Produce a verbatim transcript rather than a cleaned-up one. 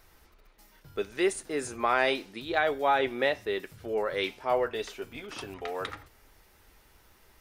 But this is my D I Y method for a power distribution board.